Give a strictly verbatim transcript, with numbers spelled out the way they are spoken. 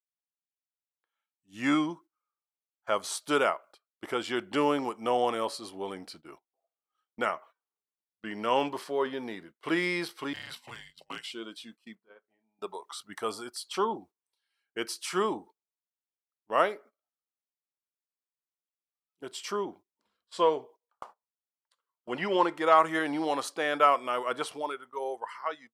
You have stood out because you're doing what no one else is willing to do. Now, be known before you're needed. Please, please, please make sure that you keep that in the books because it's true. It's true, right? It's true. So when you want to get out here and you want to stand out, and I, I just wanted to go over how you